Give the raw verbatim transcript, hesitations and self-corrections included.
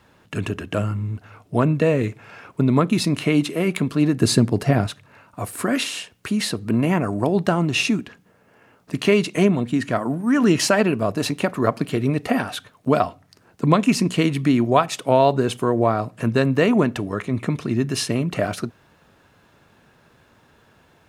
Dun dun dun dun. One day, when the monkeys in cage A completed the simple task, a fresh piece of banana rolled down the chute. The cage A monkeys got really excited about this and kept replicating the task. Well, the monkeys in cage B watched all this for a while, and then they went to work and completed the same task.